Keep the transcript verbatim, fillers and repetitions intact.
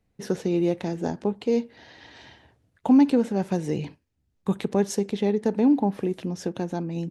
se você iria casar, porque como é que você vai fazer? Porque pode ser que gere também um conflito no seu casamento.